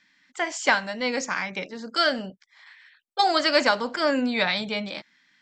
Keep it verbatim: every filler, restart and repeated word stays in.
再想的那个啥一点，就是更动物这个角度更远一点点。